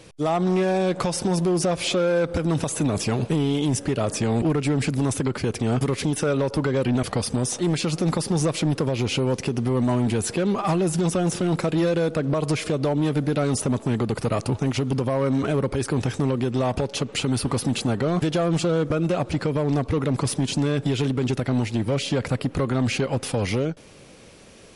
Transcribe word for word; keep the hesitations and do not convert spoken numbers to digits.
Dla mnie kosmos był zawsze pewną fascynacją i inspiracją. Urodziłem się dwunastego kwietnia w rocznicę lotu Gagarina w kosmos i myślę, że ten kosmos zawsze mi towarzyszył, od kiedy byłem małym dzieckiem, ale związałem swoją karierę tak bardzo świadomie, wybierając temat mojego doktoratu. Także budowałem europejską technologię dla potrzeb przemysłu kosmicznego. Wiedziałem, że będę aplikował na program kosmiczny, jeżeli będzie taka możliwość, jak taki program się otworzy.